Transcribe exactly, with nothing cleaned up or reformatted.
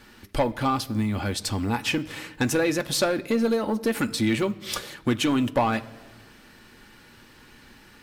podcast with me, your host Tom Latcham, and today's episode is a little different to usual. We're joined by